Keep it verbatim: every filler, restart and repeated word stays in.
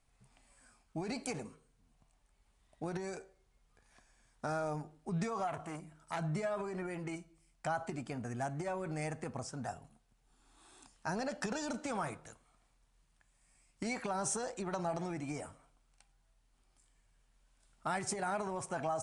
ഒരിക്കലും ഒരു ഉദ്യോഗാർത്ഥി അധ്യാപകന് വേണ്ടി കാത്തിരിക്കേണ്ടതില്ല. അധ്യാപകൻ നേരത്തെ പ്രസൻ്റ് ആകും. അങ്ങനെ കൃത്യമായിട്ട് ഈ ക്ലാസ് ഇവിടെ നടന്നു വരികയാണ്. ആഴ്ചയിൽ ആറ് ദിവസത്തെ ക്ലാസ്